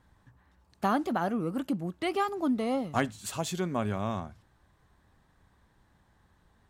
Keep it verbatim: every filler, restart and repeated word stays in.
나한테 말을 왜 그렇게 못되게 하는 건데? 아니 사실은 말이야.